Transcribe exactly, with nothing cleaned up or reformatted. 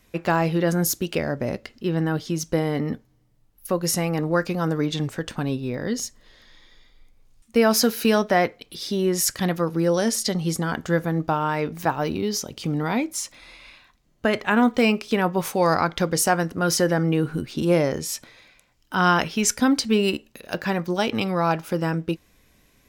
a guy who doesn't speak Arabic, even though he's been focusing and working on the region for twenty years. They also feel that he's kind of a realist and he's not driven by values like human rights. But I don't think, you know, before October seventh, most of them knew who he is. Uh, he's come to be a kind of lightning rod for them. Be-